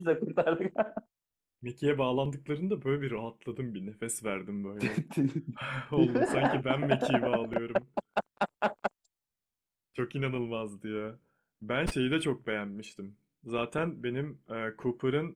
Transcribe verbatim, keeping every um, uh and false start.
Size kurtardık. Mickey'e bağlandıklarında böyle bir rahatladım, bir nefes verdim böyle. Oğlum sanki ben Mickey'i bağlıyorum. Çok inanılmazdı ya. Ben şeyi de çok beğenmiştim. Zaten benim e, Cooper'ın